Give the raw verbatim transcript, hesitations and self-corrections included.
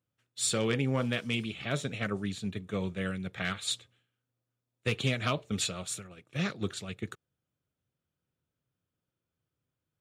So anyone that maybe hasn't had a reason to go there in the past, they can't help themselves. They're like, that looks like a